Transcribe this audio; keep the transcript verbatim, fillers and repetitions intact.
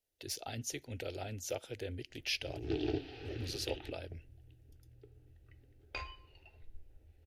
Das ist einzig und allein Sache der Mitgliedstaaten und muss es auch bleiben.